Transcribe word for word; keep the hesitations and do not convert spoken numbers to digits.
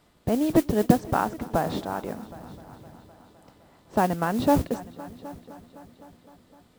Benny betritt das Basketballstadion. Seine Mannschaft ist